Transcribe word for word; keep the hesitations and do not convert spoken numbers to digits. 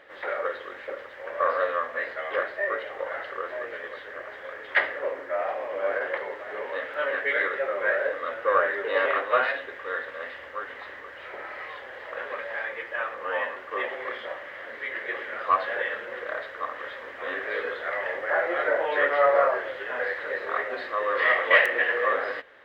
resolution. Or rather, on May, yes, first of all, it's a resolution. An authority, yeah, unless it declares a national emergency, which I want to kind of get down the line. Possible to ask Congress in advance. This, however,